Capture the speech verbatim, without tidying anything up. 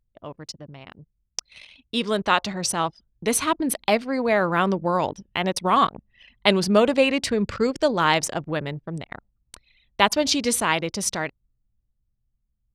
over to the man. Evelyn thought to herself, this happens everywhere around the world, and it's wrong, and was motivated to improve the lives of women from there. That's when she decided to start